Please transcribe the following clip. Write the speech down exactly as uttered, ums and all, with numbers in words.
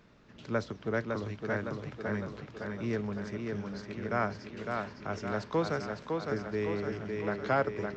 La estructura ecológica de los departamentos y el municipio, y el municipio, así las cosas, las cosas desde la carta,